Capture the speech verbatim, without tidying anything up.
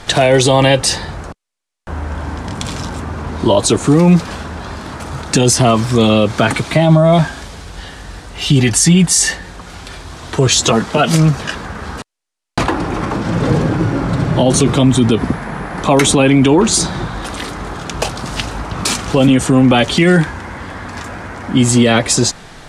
Tires on it. Lots of room. Does have a backup camera. Heated seats. Push start button. Also comes with the power sliding doors. Plenty of room back here. Easy access